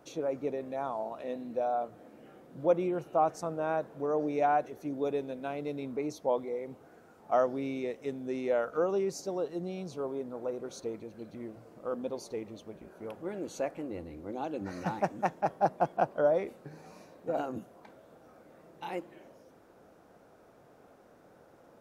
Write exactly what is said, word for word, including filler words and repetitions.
Should I get in now? And uh, what are your thoughts on that? Where are we at, if you would, in the nine-inning baseball game? Are we in the uh, early still innings, or are we in the later stages, would you, or middle stages, would you feel? We're in the second inning. We're not in the ninth. Right? Yeah. Um, I,